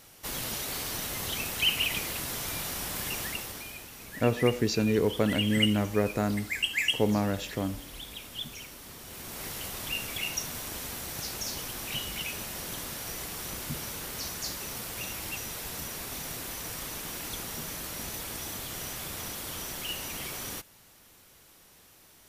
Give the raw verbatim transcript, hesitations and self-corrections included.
Ellsworth recently opened a new Navratan Korma restaurant.